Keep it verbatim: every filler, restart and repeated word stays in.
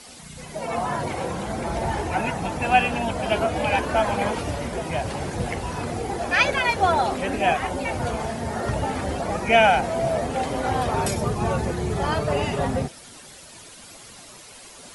আমি ধরতে পারিনি মূর্তিটা, তোমার একটা মনে হচ্ছে